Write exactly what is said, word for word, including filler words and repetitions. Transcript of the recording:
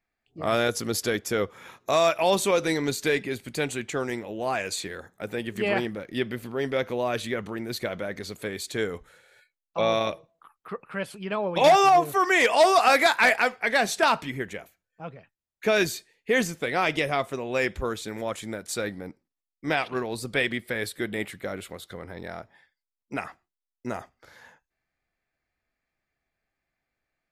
Yeah. Uh, that's a mistake too. Uh, also, I think a mistake is potentially turning Elias here. I think if you yeah. bring back, yeah, if you bring back Elias, you got to bring this guy back as a face too. Oh, uh, Chris, you know what? We oh, for me, oh, I got, I, I, I got to stop you here, Jeff. Okay. Because here's the thing: I get how for the lay person watching that segment, Matt Riddle is a baby face, good natured guy, just wants to come and hang out. Nah, nah.